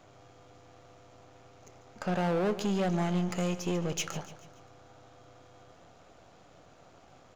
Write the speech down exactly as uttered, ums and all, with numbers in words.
караоке я маленькая девочка